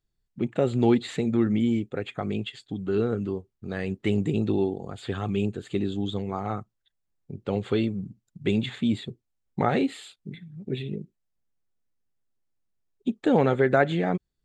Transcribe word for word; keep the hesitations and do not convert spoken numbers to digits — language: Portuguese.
muitas noites sem dormir, praticamente estudando, né, entendendo as ferramentas que eles usam lá. Então foi bem difícil. Mas hoje, então, na verdade, a